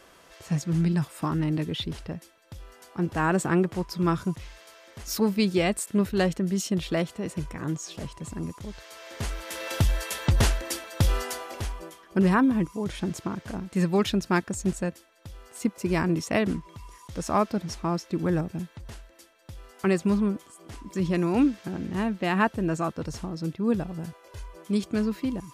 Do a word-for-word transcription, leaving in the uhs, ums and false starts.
Das heißt, man will nach vorne in der Geschichte. Und da das Angebot zu machen, so wie jetzt, nur vielleicht ein bisschen schlechter, ist ein ganz schlechtes Angebot. Und wir haben halt Wohlstandsmarker. Diese Wohlstandsmarker sind seit siebzig Jahren dieselben. Das Auto, das Haus, die Urlaube. Und jetzt muss man sich ja nur umhören. Ne? Wer hat denn das Auto, das Haus und die Urlaube? Nicht mehr so viele.